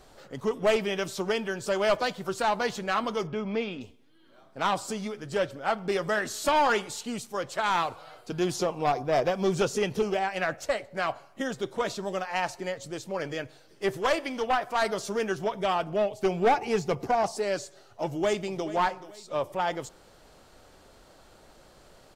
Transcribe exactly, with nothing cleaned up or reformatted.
And quit waving it of surrender and say, well, thank you for salvation. Now I'm going to go do me. And I'll see you at the judgment. That would be a very sorry excuse for a child to do something like that. That moves us into in our text. Now, here's the question we're going to ask and answer this morning. Then, if waving the white flag of surrender is what God wants, then what is the process of waving the white uh, flag of surrender?